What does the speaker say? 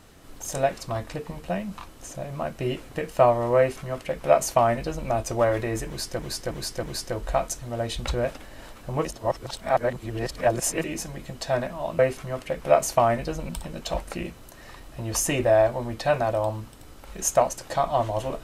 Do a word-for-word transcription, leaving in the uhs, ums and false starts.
select my clipping plane. So it might be a bit far away from your object, but that's fine. It doesn't matter where it is. It will still, will still, will still, will still cut in relation to it. And we'll and we can turn it on away from your object, but that's fine. It doesn't in the top view. And you'll see there when we turn that on, it starts to cut our model